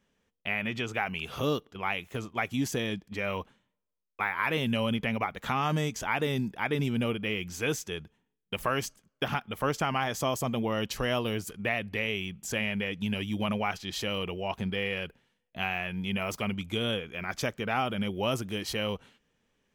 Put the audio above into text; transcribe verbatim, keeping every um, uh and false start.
and it just got me hooked. Like, cause like you said, Joe, like I didn't know anything about the comics. I didn't, I didn't even know that they existed. The first, the, the first time I had saw something where trailers that day saying that, you know, you want to watch this show, The Walking Dead, and, you know, it's going to be good. And I checked it out and it was a good show.